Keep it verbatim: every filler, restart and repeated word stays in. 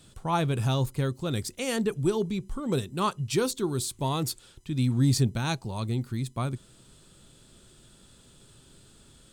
private healthcare clinics, and it will be permanent, not just a response to the recent backlog increased by the